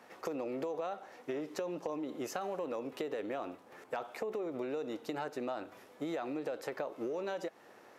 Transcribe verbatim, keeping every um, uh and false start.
그 농도가 일정 범위 이상으로 넘게 되면 약효도 물론 있긴 하지만 이 약물 자체가 원하지